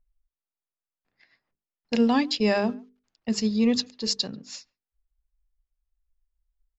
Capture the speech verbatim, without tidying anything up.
The light year is a unit of distance.